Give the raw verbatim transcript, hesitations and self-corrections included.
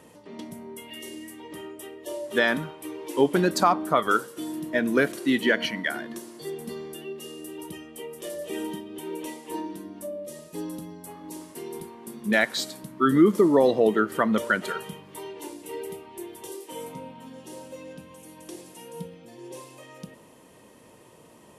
Then, open the top cover and lift the ejection guide. Next, remove the roll holder from the printer.